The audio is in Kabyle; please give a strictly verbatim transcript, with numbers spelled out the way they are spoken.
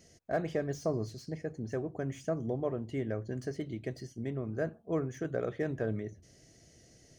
Amek armi tessaẓayeḍ s usnek tatemta-w akk annect-a n lumuṛ n tilawt, nettat i d-yekkan d tisselmin n umdan, ur ncudd ara kra n termit.